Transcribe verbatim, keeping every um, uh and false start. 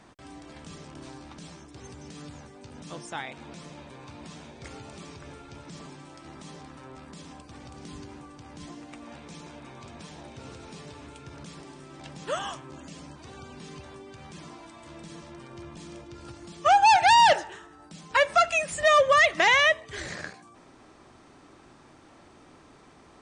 Oh, sorry.